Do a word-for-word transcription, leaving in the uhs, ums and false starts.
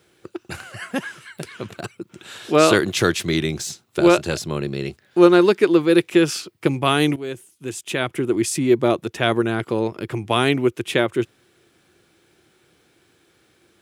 about well, certain church meetings, fast well, and testimony meeting. When I look at Leviticus combined with this chapter that we see about the tabernacle, uh, combined with the chapters